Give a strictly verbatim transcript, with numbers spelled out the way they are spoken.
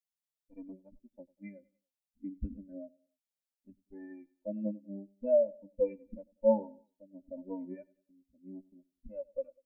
pero me dan sus amigas y después se me van. Este, cuando me gusta, pues todavía no está todo, cuando salgo de viaje con mis amigos y lo que sea, para